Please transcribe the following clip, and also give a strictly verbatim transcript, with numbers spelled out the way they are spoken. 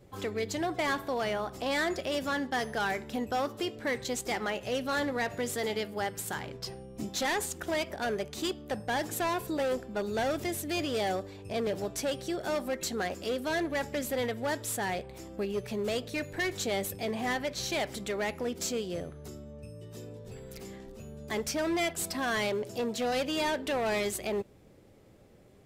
Original bath oil and Avon Bug Guard can both be purchased at my Avon representative website. Just click on the Keep the Bugs Off link below this video and it will take you over to my Avon representative website where you can make your purchase and have it shipped directly to you. Until next time, enjoy the outdoors and